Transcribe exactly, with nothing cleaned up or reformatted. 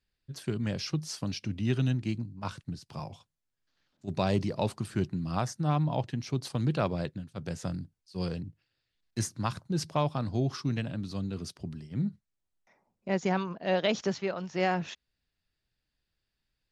Jetzt für mehr Schutz von Studierenden gegen Machtmissbrauch. Wobei die aufgeführten Maßnahmen auch den Schutz von Mitarbeitenden verbessern sollen. Ist Machtmissbrauch an Hochschulen denn ein besonderes Problem? Ja, Sie haben äh, recht, dass wir uns sehr